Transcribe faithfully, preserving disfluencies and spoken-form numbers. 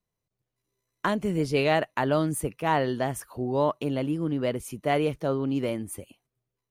Antes de llegar al Once Caldas, jugó en la Liga Universitaria Estadounidense.